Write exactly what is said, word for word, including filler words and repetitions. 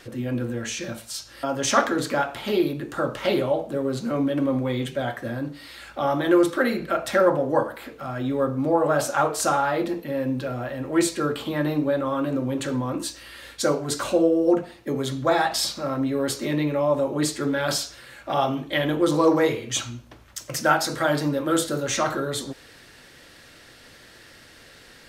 at the end of their shifts. Uh, the shuckers got paid per pail. There was no minimum wage back then. Um, and it was pretty uh, terrible work. Uh, you were more or less outside, and, uh, and oyster canning went on in the winter months. So it was cold, it was wet, um, you were standing in all the oyster mess, um, and it was low wage. It's not surprising that most of the shuckers